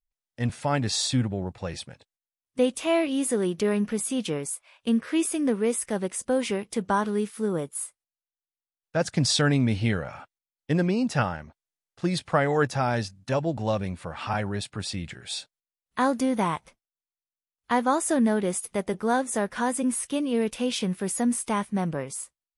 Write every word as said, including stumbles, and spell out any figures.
and find a suitable replacement. They tear easily during procedures, increasing the risk of exposure to bodily fluids. That's concerning, Mihira. In the meantime, please prioritize double gloving for high-risk procedures. I'll do that. I've also noticed that the gloves are causing skin irritation for some staff members.